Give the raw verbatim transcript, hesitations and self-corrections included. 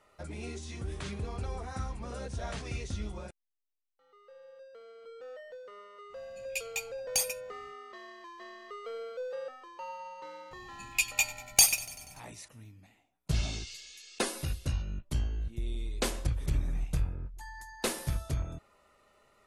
I miss you, you don't know how much I wish you were. Ice cream man. Yeah.